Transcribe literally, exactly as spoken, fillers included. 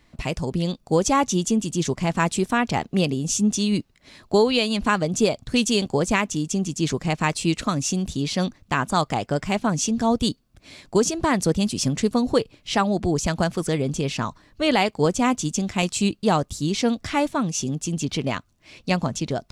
排头兵，国家级经济技术开发区发展面临新机遇。国务院印发文件，推进国家级经济技术开发区创新提升，打造改革开放新高地。国新办昨天举行吹风会，商务部相关负责人介绍，未来国家级经开区要提升开放型经济质量。央广记者